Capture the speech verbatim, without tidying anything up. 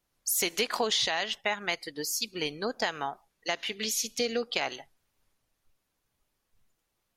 Ces décrochages permettent de cibler notamment la publicité locale.